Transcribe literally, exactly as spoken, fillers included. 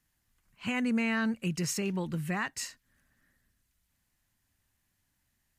handyman, a disabled vet.